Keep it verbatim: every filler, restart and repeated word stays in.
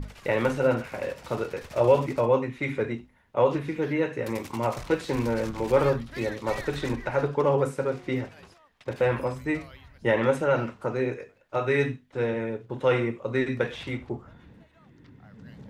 يعني مثلا ح- قض- قواضي قواضي الفيفا دي قواضي الفيفا ديت، يعني ما اعتقدش ان مجرد، يعني ما اعتقدش ان اتحاد الكرة هو السبب فيها. انت فاهم قصدي؟ يعني مثلا قضية قضية آه، بوطيب، قضية باتشيكو.